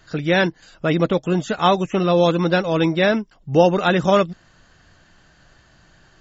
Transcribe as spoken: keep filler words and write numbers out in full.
qilgan va yigirma to'qqizinchi avgust kuni lavozimidan olingan Bobur Alixonov